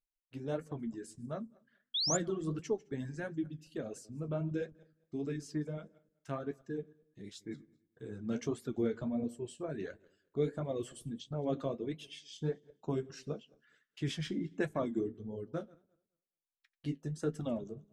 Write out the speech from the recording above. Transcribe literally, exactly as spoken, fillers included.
Giller familyasından. Maydanoza da çok benzeyen bir bitki aslında. Ben de dolayısıyla tarifte işte e, nachos'ta guacamole sos var ya, guacamole sosunun içine avokado ve kişniş koymuşlar. Kişnişi ilk defa gördüm orada. Gittim satın aldım.